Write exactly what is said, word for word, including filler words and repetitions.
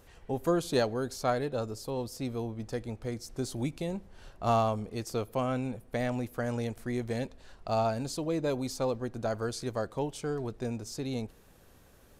Well, first, yeah, we're excited. Uh, the Soul of Seville will be taking place this weekend. Um, it's a fun, family-friendly, and free event, uh, and it's a way that we celebrate the diversity of our culture within the city and